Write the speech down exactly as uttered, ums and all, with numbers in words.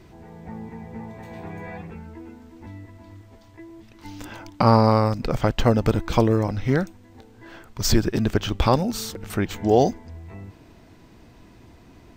And if I turn a bit of colour on here, we'll see the individual panels for each wall.